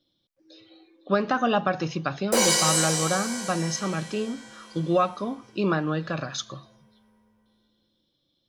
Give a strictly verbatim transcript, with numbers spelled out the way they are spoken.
Cuenta con la participación de Pablo Alborán, Vanessa Martín, Guaco y Manuel Carrasco.